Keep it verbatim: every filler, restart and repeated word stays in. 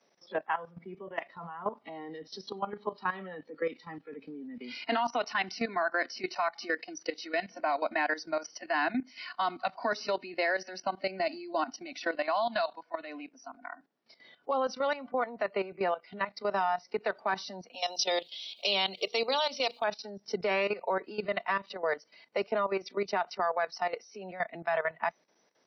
to a thousand people that come out, and it's just a wonderful time, and it's a great time for the community. And also a time too, Margaret, to talk to your constituents about what matters most to them. Um, of course, you'll be there. Is there something that you want to make sure they all know before they leave the seminar? Well, it's really important that they be able to connect with us, get their questions answered, and if they realize they have questions today or even afterwards, they can always reach out to our website at senior and veteran